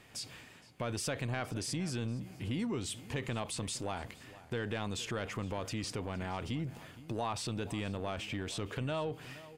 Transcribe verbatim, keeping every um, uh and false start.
By the second half of the season, he was picking up some slack there down the stretch when Bautista went out. He blossomed at the end of last year. So Cano,